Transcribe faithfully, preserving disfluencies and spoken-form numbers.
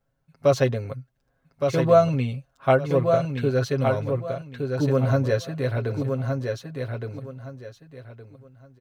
बासायदोंमोन। थेवबो आंनि हार्ड वर्कआ थोजासे नङामोन। गुबुन हानजायासो देरहादोंमोन। गुबुन हानजायासो देरहादोंमोन।